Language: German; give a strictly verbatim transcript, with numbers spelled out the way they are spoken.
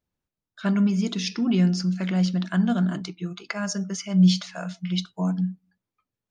Randomisierte Studien zum Vergleich mit anderen Antibiotika sind bisher nicht veröffentlicht worden.